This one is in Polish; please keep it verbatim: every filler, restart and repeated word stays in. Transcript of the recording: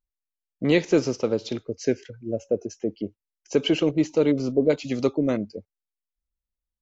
Nie chcę zostawiać tylko cyfr dla statystyki. Chcę przyszłą historię wzbogacić w dokumenty.